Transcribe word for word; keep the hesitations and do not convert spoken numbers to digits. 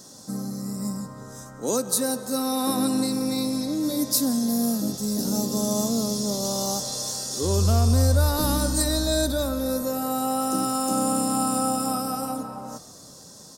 ओ जदों निमी चलदी हवा रोना मेरा दिल रुलदा